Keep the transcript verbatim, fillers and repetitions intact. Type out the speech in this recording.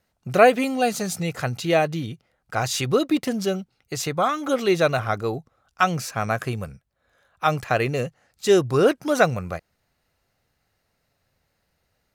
Driving लाइसेन्सनि खान्थिया दि गासिबो बिथोनजों एसेबां गोरलै जानो हागौ आं सानाखैमोन। आं थारैनो जोबोद मोजां मोनबाय!